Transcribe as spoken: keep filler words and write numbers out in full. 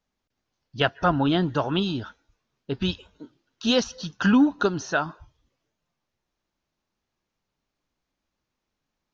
Y a pas moyen de dormir. Et puis, qui est-ce qui cloue comme ça ?